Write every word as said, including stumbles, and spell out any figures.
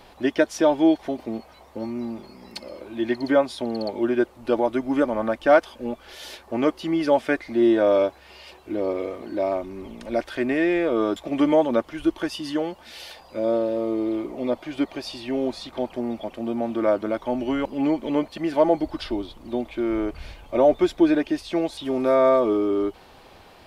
Les quatre cerveaux font qu'on on, les, les gouvernes sont, au lieu d'avoir deux gouvernes, on en a quatre. On, on optimise en fait les, euh, le, la, la traînée. Euh, ce qu'on demande, on a plus de précision. Euh, on a plus de précision aussi quand on, quand on demande de la, de la cambrure. On, on optimise vraiment beaucoup de choses. Donc, euh, alors on peut se poser la question si on a... Euh,